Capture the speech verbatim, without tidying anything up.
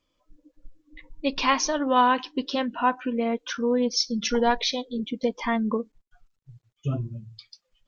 The castle walk became popular through its introduction into the tango.